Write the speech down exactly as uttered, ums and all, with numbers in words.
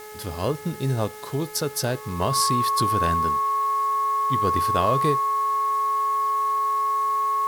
und Verhalten innerhalb kurzer Zeit massiv zu verändern. Über die Frage,